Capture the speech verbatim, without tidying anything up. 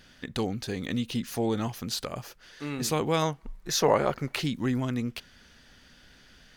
daunting and you keep falling off and stuff, mm. it's like, well, it's alright, I can keep rewinding.